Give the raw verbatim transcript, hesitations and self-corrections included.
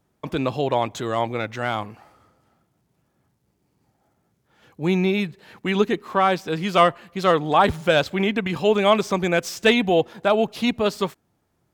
something to hold on to or I'm going to drown. We need, we look at Christ as he's our, he's our life vest. We need to be holding on to something that's stable, that will keep us afloat.